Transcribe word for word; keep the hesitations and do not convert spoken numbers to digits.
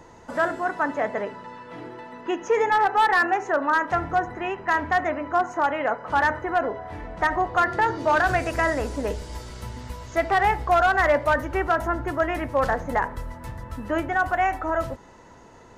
जलपुर पंचायत रे किछि दिन हेब रामेश्वर महांतक स्त्री कांता देवी शरीर खराब थिबारु तांको कटक बड़ मेडिकल नेथिले। सेठारे कोरोना रे पॉजिटिव अछंती बोली रिपोर्ट आसिला। दुई दिन परे घर